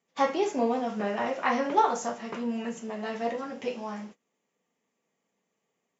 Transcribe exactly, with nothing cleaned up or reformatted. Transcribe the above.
Happiest moment of my life I have a lot of happy moments in my life I don't want to pick one